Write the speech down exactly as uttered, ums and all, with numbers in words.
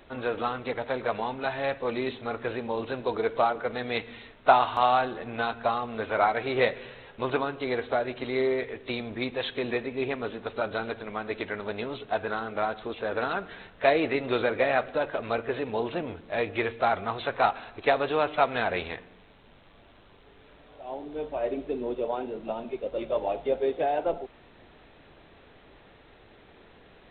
जजलान के कत्ल का मामला है। पुलिस मरकजी मुलजिम को गिरफ्तार करने में ताहाल नाकाम नजर आ रही है। मुलजिमान की गिरफ्तारी के लिए टीम भी तश्कील दे दी गई है। मजीद तफसीलात जान लेते नुमाइंदे की twenty one news Adnan Rajput से। अदनान, कई दिन गुजर गए, अब तक मरकजी मुलजिम गिरफ्तार न हो सका, क्या वजूहात सामने आ रही हैं? टाउन में फायरिंग से नौजवान जजलान के कत्ल का वाकया पेश आया था।